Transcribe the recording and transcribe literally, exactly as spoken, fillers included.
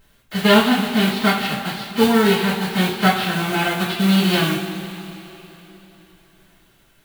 Because they all have the same structure. A story has the same structure no matter which medium